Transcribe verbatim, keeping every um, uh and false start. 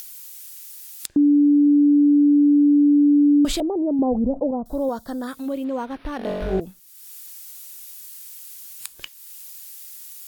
Mũcemanio maugire ugakorwo wakana mweri-inĩ wa gatandatũ.